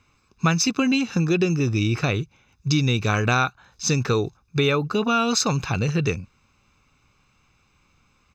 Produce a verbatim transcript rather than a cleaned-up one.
मानसिफोरनि होंगो-दोंगो गैयैखाय दिनै गार्डआ जोंखौ बेयाव गोबाव सम थानो होदों।